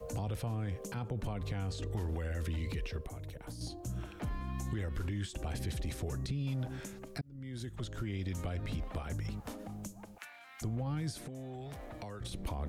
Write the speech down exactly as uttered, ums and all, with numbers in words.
Spotify, Apple Podcasts, or wherever you get your podcasts. We are produced by fifty fourteen, and the music was created by Pete Bybee. The Wise Fool Arts Podcast